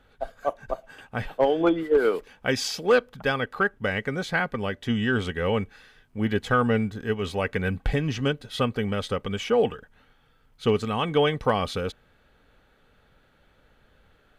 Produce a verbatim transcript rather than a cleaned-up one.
I, Only you. I slipped down a creek bank, and this happened like two years ago, and we determined it was like an impingement, something messed up in the shoulder. So it's an ongoing process.